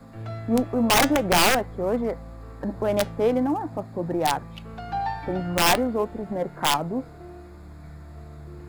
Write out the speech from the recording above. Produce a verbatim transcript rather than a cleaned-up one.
E o, o mais legal é que hoje o N F T ele não é só sobre arte. Tem vários outros mercados